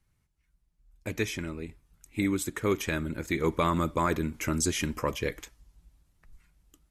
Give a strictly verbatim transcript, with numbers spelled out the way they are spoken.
Additionally, he was the co-chairman of the Obama-Biden Transition Project.